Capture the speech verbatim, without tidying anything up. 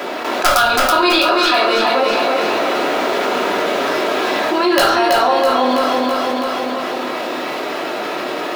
แต่ตอนนี้มันก็ไม่ดีกับใครเลยนะไม่เหลือใครแล้ว